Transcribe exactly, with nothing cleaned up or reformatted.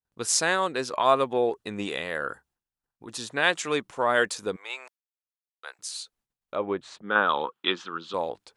The sound is audible in the air, which is naturally prior to the mingling, of which smell is the result.